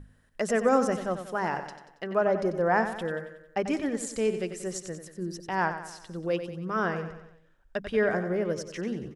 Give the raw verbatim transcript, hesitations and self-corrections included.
As I rose, I fell flat, and what I did thereafter, I did in a state of existence whose acts, to the waking mind, appear unreal as dream.